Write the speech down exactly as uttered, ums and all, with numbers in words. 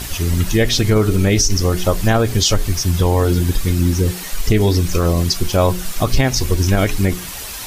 If you actually go to the Mason's workshop, now they're constructing some doors in between these uh, tables and thrones, which I'll I'll cancel because now I can make